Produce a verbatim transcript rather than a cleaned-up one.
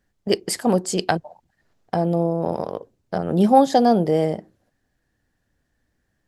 で、しかもうち、あの、あの、あの日本車なんで、